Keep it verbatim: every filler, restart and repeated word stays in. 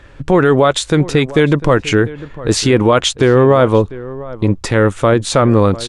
The porter watched them take their departure, as he had watched their arrival, in terrified somnolence.